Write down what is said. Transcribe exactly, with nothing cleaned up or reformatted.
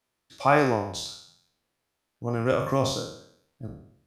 pylons running right across it.